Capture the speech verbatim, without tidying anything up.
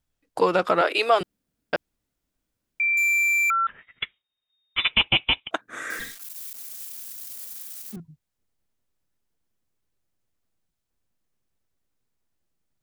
こうだから今の